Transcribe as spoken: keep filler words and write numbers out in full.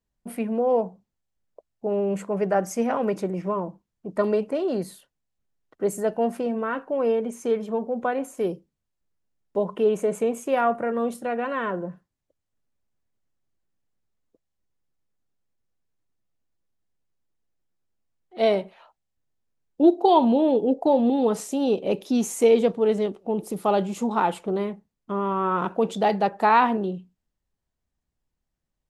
confirmou com os convidados se realmente eles vão. E também tem isso. Precisa confirmar com eles se eles vão comparecer, porque isso é essencial para não estragar nada. É, o comum, o comum assim é que seja, por exemplo, quando se fala de churrasco, né? A a quantidade da carne